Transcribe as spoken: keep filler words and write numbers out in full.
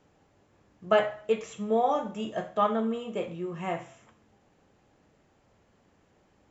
but it's more the autonomy that you have